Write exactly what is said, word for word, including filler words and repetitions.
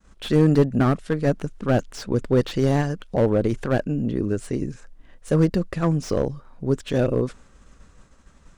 June did not forget the threats with which he had already threatened Ulysses, so he took counsel with Jove.